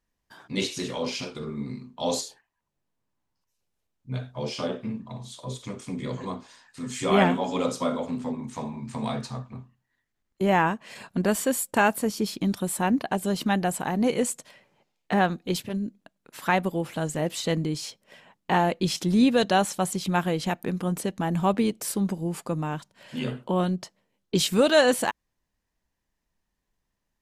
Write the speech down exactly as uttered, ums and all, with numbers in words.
Nicht sich aussch ähm, aus, ne, ausschalten, aus, ausknüpfen, wie auch immer, für, für eine Ja. Woche oder zwei Wochen vom, vom, vom Alltag. Ne? Ja, und das ist tatsächlich interessant. Also ich meine, das eine ist, ähm, ich bin Freiberufler, selbstständig. Äh, ich liebe das, was ich mache. Ich habe im Prinzip mein Hobby zum Beruf gemacht. Ja. Und ich würde es